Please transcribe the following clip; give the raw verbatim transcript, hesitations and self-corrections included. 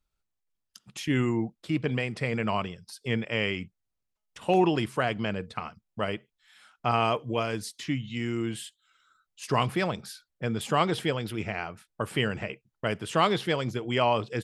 to keep and maintain an audience in a totally fragmented time, right, uh, was to use strong feelings. And the strongest feelings we have are fear and hate, right? The strongest feelings that we all as